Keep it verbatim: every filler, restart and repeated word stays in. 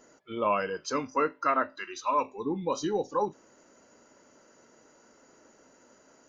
La elección fue caracterizada por un masivo fraude.